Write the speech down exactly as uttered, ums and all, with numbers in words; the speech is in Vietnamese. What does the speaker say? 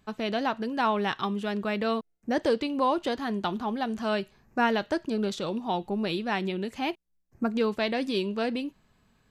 Và phe đối lập đứng đầu là ông Juan Guaido đã tự tuyên bố trở thành tổng thống lâm thời và lập tức nhận được sự ủng hộ của Mỹ và nhiều nước khác. Mặc dù phải đối diện với biến